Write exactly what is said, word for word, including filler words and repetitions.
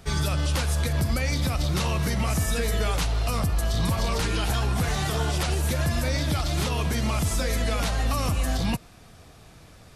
Stress get major, Lord be my savior. Uh, Mama is a hellraiser. Stress get major, Lord be my savior. Uh,